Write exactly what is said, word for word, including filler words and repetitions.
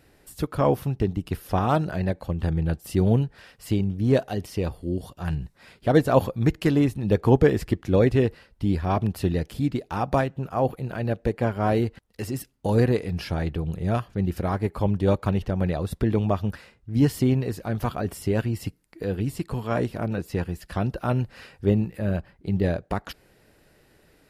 zu kaufen, denn die Gefahren einer Kontamination sehen wir als sehr hoch an. Ich habe jetzt auch mitgelesen in der Gruppe, es gibt Leute, die haben Zöliakie, die arbeiten auch in einer Bäckerei. Es ist eure Entscheidung, ja, wenn die Frage kommt, ja, kann ich da mal eine Ausbildung machen? Wir sehen es einfach als sehr risik- äh, risikoreich an, als sehr riskant an, wenn äh, in der Back